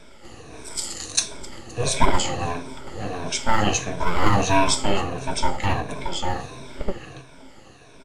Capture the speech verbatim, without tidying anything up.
This case, you know, you know, experienced people, they always ask me if it's okay because, uh,